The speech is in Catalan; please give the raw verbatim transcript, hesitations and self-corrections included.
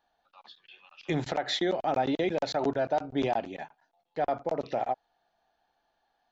Infracció a la Llei de Seguretat Viària, que aporta...